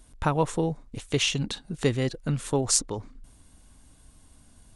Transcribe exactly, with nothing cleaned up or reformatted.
Powerful, efficient, vivid and forcible.